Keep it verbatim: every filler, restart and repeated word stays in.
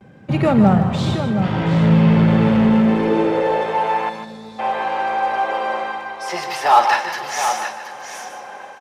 Biri göndermiş. Siz bizi aldattınız.